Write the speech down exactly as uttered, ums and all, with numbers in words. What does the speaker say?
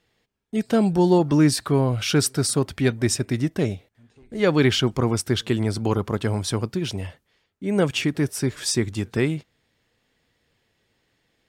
І там було близько шістсот п'ятдесят дітей. Я вирішив провести шкільні збори протягом всього тижня і навчити цих всіх дітей